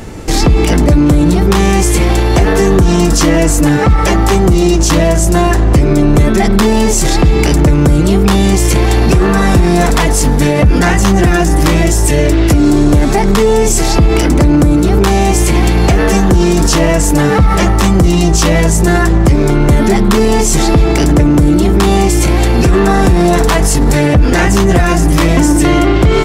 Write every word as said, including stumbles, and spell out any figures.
Когда мы не вместе, это нечестно, это нечестно. Ты меня так бесишь, когда мы не вместе. Думаю я о тебе на один раз двести. Ты меня так бесишь, когда мы не вместе. Это нечестно, это нечестно. Ты меня так бесишь, когда мы не вместе. Думаю я о тебе на один раз двести.